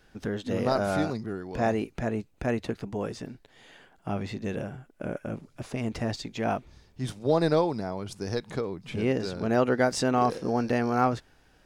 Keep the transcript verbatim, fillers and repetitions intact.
Thursday. You're not uh, feeling very well. Patty, Patty, Patty took the boys and obviously did a a, a fantastic job. He's one and zero now as the head coach. He and, is. Uh, when Elder got sent off uh, the one day when I was